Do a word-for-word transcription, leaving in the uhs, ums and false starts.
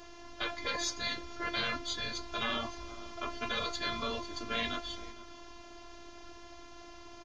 Aceste pronounces an oath of fidelity and loyalty to Venus.